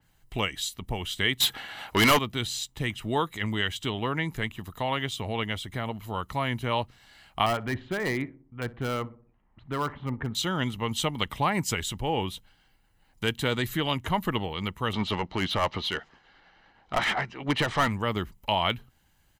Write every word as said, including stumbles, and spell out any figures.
place, the Post states. We know that this takes work, and we are still learning. Thank you for calling us and holding us accountable for our clientele. Uh, they say that uh, there are some concerns about some of the clients, I suppose, that uh, they feel uncomfortable in the presence of a police officer, uh, which I find rather odd.